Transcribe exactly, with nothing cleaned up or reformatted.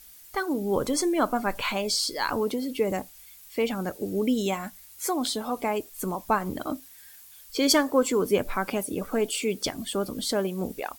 但我就是没有办法开始啊，我就是觉得非常的无力啊，这种时候该怎么办呢？其实像过去我自己的 podcast 也会去讲说怎么设立目标，